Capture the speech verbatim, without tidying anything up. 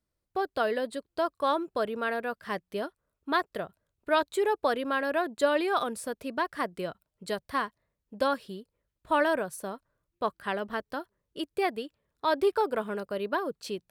ତୈଳଯୁକ୍ତ କମ୍ ପରିମାଣର ଖାଦ୍ୟ ମାତ୍ର ପ୍ରଚୁର ପରିମାଣର ଜଳୀୟ ଅଂଶ ଥିବା ଖାଦ୍ୟ ଯଥା ଦହି, ଫଳରସ, ପଖାଳ ଭାତ ଇତ୍ୟାଦି ଅଧିକ ଗ୍ରହଣ କରିବା ଉଚିତ୍ ।